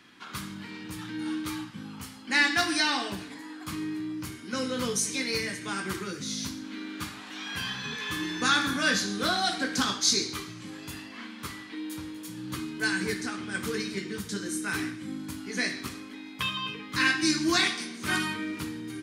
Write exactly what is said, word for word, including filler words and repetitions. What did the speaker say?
Now, I know y'all know little skinny ass Bobby Rush. Bobby Rush loved to talk shit. Right here talking about what he can do to this thing. He said, I be working